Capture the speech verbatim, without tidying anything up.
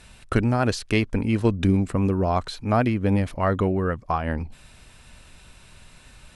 could not escape an evil doom from the rocks, not even if Argo were of iron.